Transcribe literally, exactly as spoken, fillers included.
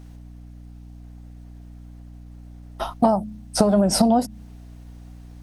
あ、そうでもその